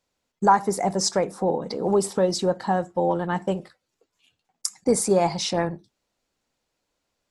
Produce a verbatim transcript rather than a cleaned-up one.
life is ever straightforward. It always throws you a curveball. And I think this year has shown